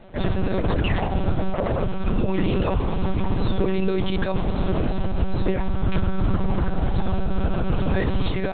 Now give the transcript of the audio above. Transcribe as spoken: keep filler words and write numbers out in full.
Muy lindo, muy lindo bichito. Mira. A ver si llega.